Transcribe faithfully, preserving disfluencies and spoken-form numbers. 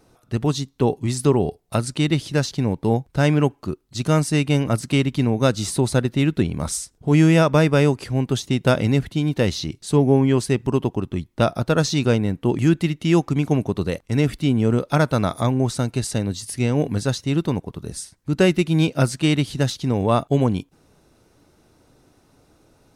デポジット、ウィズドロー、預け入れ引き出し機能とタイムロック、時間制限預け入れ機能が実装されているといいます。保有や売買を基本としていた エヌエフティー に対し、総合運用性プロトコルといった新しい概念とユーティリティを組み込むことで エヌエフティー による新たな暗号資産決済の実現を目指しているとのことです。具体的に預け入れ引き出し機能は主に